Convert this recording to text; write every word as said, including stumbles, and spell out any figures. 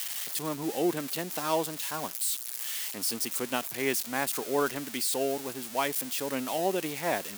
to him who owed him ten thousand talents. And since he could not pay, his master ordered him to be sold with his wife and children and all that he had, and